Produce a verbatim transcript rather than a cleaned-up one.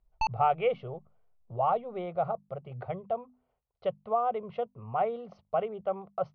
भागेषु वायुवेगः प्रतिघण्टं चत्वारिंशत् मैल्स् परिमितम् अस्ति।